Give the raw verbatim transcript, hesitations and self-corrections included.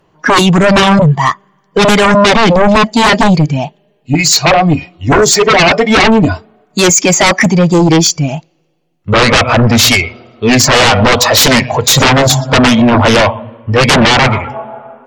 그 입으로 나오는 바 은혜로운 말을 놀랍게 여겨 이르되 이 사람이 요셉의 아들이 아니냐? 예수께서 그들에게 이르시되 너희가 반드시 의사야 너 자신을 고치라는 속담을 인용하여 내게 말하기를